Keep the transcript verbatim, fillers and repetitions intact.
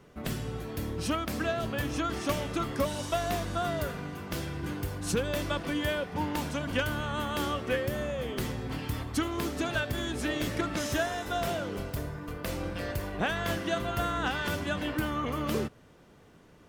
Je pleure mais je chante quand même, c'est ma prière pour te garder. Toute la musique que j'aime, elle vient de là, elle vient du blues.